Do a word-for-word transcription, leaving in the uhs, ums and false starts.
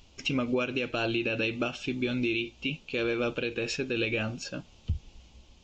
L'ultima guardia pallida dai baffi biondi ritti, che aveva pretese ed eleganza.